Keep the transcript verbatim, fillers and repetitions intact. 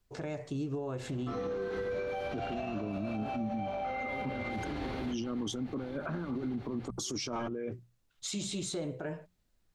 creativo è finito. Diciamo sempre quell'impronta sociale. Sì, sì, sempre.